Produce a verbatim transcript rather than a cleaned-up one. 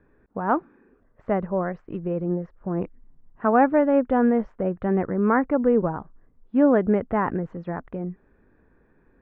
"Well," said Horace, evading this point, "however they've done this, they've done it remarkably well. You'll admit that, Missus Rapkin."